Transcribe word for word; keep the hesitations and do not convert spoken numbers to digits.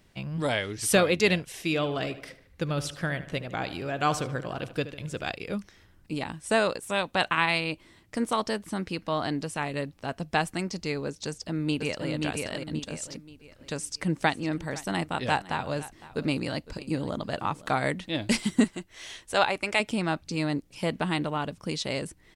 Right. So fine, it didn't yeah. feel like the most current thing about you. I'd also heard a lot of good things about you. Yeah. So, so, but I consulted some people and decided that the best thing to do was just immediately, just immediately address it and immediately, just, immediately, just confront just you in person. I thought yeah. that that was, would maybe like put you a little bit off guard. Yeah. So I think I came up to you and hid behind a lot of cliches.